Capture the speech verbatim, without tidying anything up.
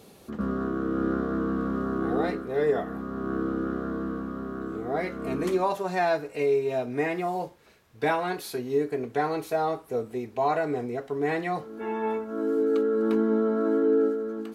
Alright, there you are. Alright, and then you also have a uh, manual balance, so you can balance out the, the bottom and the upper manual.